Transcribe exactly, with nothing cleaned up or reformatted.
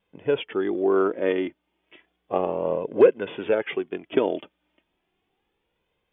in history where a uh, witness has actually been killed